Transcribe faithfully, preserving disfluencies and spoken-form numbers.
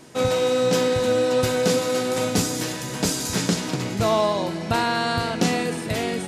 너만의 세상